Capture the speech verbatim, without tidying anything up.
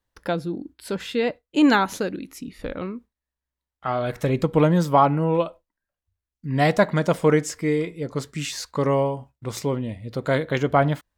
odkazů, což je i následující film. Ale který to podle mě zvládnul ne tak metaforicky, jako spíš skoro doslovně. Je to každopádně